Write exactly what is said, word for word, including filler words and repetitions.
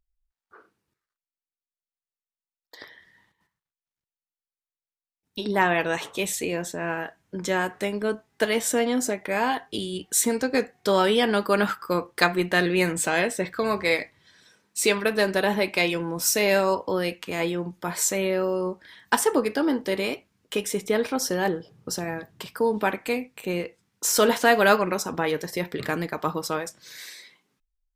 Y la verdad es que sí, o sea, ya tengo tres años acá y siento que todavía no conozco Capital bien, ¿sabes? Es como que siempre te enteras de que hay un museo o de que hay un paseo. Hace poquito me enteré que existía el Rosedal, o sea, que es como un parque que solo está decorado con rosas. Va, yo te estoy explicando y capaz vos sabes.